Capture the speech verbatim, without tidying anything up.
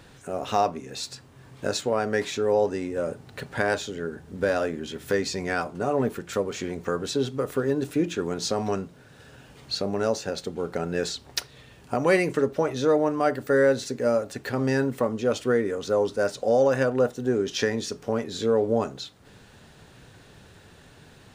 uh, hobbyist. That's why I make sure all the uh, capacitor values are facing out, not only for troubleshooting purposes, but for in the future when someone someone else has to work on this. I'm waiting for the zero point zero one microfarads to, uh, to come in from Just Radios. That was, that's all I have left to do is change the zero point zero ones.